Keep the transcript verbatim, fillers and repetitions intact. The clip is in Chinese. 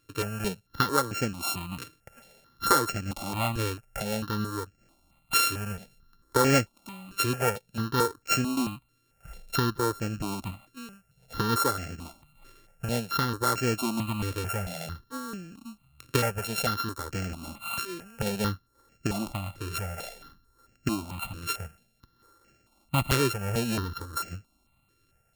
公园旺盛的十年，造成了台湾的台湾公园十年。所以，如果能够经历这一波风波的活下来的，然后三十八岁的纪念就没活下来了。嗯，现在不是下次搞定了吗？对不对？也无法活下来，一无成全。那他为什么会一无成全？